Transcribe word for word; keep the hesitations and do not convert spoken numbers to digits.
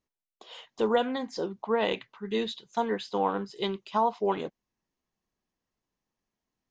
The remnants of Greg produced thunderstorms in California.